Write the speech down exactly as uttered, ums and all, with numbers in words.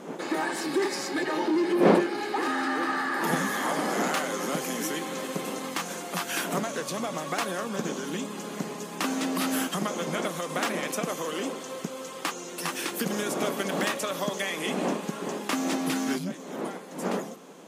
I'm about to jump out my body, I'm ready to leave. I'm about to nut up her body and tell her holy. fifty mil stuff in the bag, tell the whole gang eat.